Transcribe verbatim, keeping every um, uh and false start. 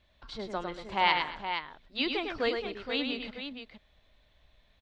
Options on this tab. You can click the preview